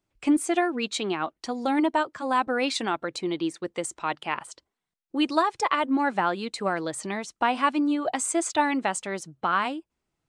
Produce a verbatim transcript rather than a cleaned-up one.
consider reaching out to learn about collaboration opportunities with this podcast. We'd love to add more value to our listeners by having you assist our investors buy,